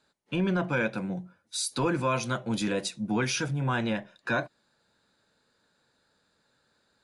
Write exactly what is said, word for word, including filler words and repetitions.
Именно поэтому столь важно уделять больше внимания как